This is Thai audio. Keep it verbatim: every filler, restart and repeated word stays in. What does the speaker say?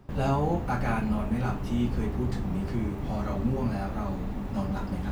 แล้วอาการนอนไม่หลับที่เคยพูดถึงนี้คือพอเราง่วงแล้วเรานอนหลับไหมครับ